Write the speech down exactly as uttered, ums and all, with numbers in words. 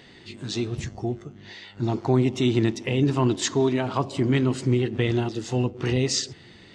een zegeltje kopen. En dan kon je tegen het einde van het schooljaar, had je min of meer bijna de volle prijs.